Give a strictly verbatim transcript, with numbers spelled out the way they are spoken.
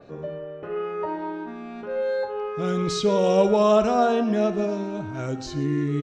and saw what I never had seen.